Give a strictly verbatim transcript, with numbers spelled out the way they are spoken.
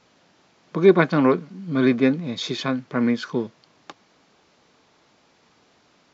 Bukit Panjang Road Meridian and Xishan Primary School